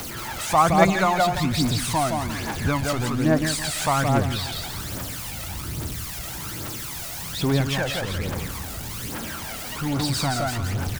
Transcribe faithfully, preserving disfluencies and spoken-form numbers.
five million dollars apiece to fund them for the next five years. So we have checks. Who wants to sign up for that?